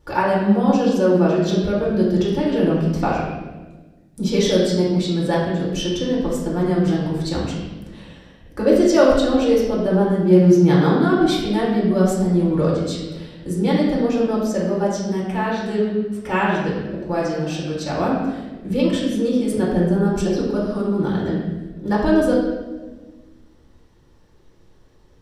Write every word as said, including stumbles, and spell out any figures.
ale możesz zauważyć, że problem dotyczy także rąk i twarzy. Dzisiejszy odcinek musimy zacząć od przyczyny powstawania obrzęków w ciąży. Kobiece ciało w ciąży jest poddawane wielu zmianom, no abyś finalnie była w stanie urodzić. Zmiany te możemy obserwować na każdym, w każdym układzie naszego ciała. Większość z nich jest napędzana przez układ hormonalny. Na pewno za